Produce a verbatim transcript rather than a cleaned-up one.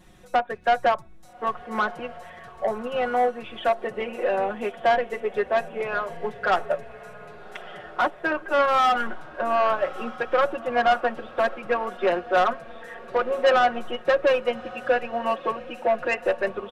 afectate aproximativ o mie nouăzeci și șapte de uh, hectare de vegetație uscată. Astfel că uh, Inspectoratul General pentru Situații de Urgență, pornind de la necesitatea identificării unor soluții concrete pentru